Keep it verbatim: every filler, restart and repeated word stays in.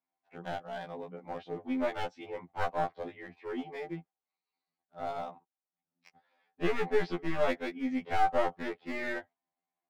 under Matt Ryan a little bit more. So we might not see him pop off till year three, maybe. Um, David Pierce would be like the easy cap-out pick here.